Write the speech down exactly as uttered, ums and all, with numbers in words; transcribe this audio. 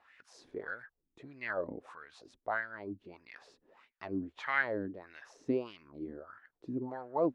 sphere, too narrow for his aspiring genius, and retired in the same year to the more wealthy